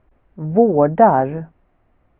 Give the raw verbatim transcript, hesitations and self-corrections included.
vårdar